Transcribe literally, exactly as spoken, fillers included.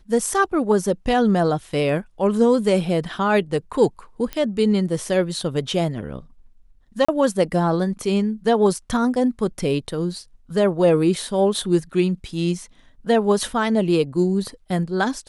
The supper was a pell-mell affair, although they had hired the cook, who had been in the service of a general. There was the galantine, there was tongue and potatoes, there were rissoles with green peas, there was finally a goose, and last